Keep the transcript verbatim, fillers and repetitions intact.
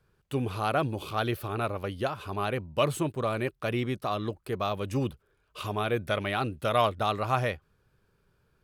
تمہارا مخالفانہ رویہ ہمارے برسوں پرانے قریبی تعلق کے باوجود ہمارے درمیان دراڑ ڈال رہا ہے۔